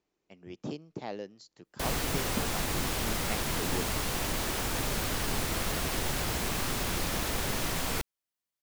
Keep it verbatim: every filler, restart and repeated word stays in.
and retain talents to cultivate productivity and the work.